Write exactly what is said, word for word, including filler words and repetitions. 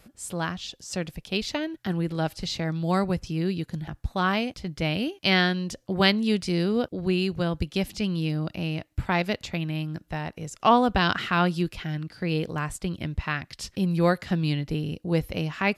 slash certification. And we'd love to share more with you. You can apply today. And when you do, we will be gifting you a private training that is all about how you can create lasting impact in your community with a high